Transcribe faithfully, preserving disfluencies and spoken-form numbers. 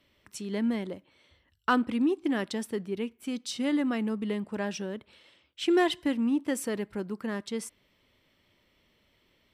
acțiile mele. Am primit din această direcție cele mai nobile încurajări și mi-aș permite să reproduc în acest